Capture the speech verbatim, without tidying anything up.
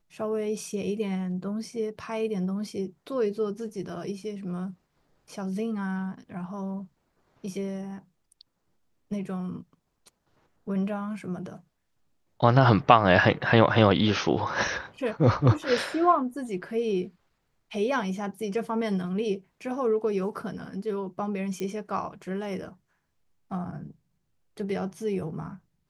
稍微写一点东西，拍一点东西，做一做自己的一些什么小 zine 啊，然后一些那种文章什么的。哇，那很棒哎，很很有很有艺术。是，就是希望自己可以培养一下自己这方面能力，之后如果有可能就帮别人写写稿之类的，嗯，就比较自由嘛。